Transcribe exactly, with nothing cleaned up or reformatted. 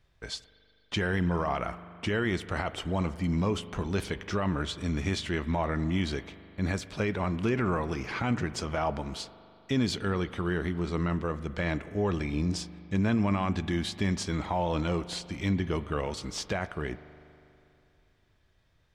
Jerry Marotta. Jerry is perhaps one of the most prolific drummers in the history of modern music and has played on literally hundreds of albums. In his early career, he was a member of the band Orleans and then went on to do stints in Hall and Oates, the Indigo Girls, and Stack Raid.